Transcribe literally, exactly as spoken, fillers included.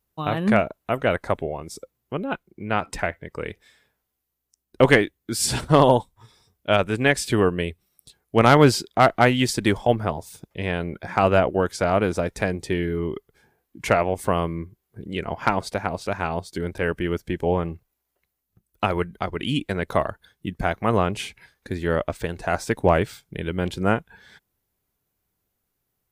one. I've got I've got a couple ones. Well, not not technically. Okay, so uh, the next two are me. When I was, I, I used to do home health, and how that works out is I tend to travel from, you know, house to house to house doing therapy with people, and I would I would eat in the car. You'd pack my lunch because you're a fantastic wife. Need to mention that.